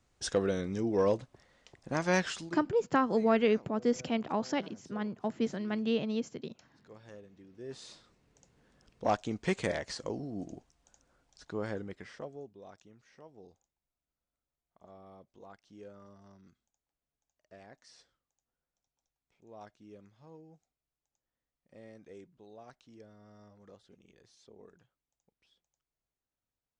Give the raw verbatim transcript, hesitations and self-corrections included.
discovered in a new world. And I've actually... Company staff avoided reporters camped outside its mon office on Monday and yesterday. Let's go ahead and do this. Blocking pickaxe. Oh. Let's go ahead and make a shovel. Blockium shovel. Uh, Blockium axe. Blockium hoe. And a Blockium... What else do we need? A sword. Oops.